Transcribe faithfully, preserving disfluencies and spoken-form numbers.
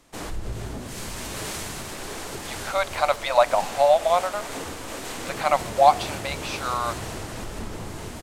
You could kind of be like a hall monitor to kind of watch and make sure